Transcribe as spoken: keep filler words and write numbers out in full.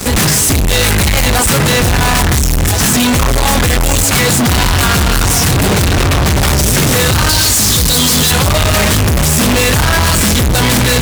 Si te quedas o te vas, si no, no me busques más. Si te vas, yo también me voy. Si me das, yo también me